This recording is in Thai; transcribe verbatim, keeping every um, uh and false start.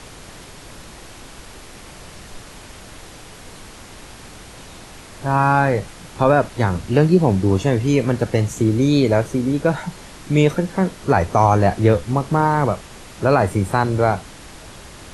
ใช่เพราะแบบอย่างเรื่องที่ผมดูใช่ไหมพี่มันจะเป็นซีรีส์แล้วซีรีส์ก็มีค่อนข้างหลายตอนแหละเยอะมากๆแบบแล้วหลายซีซั่นด้วย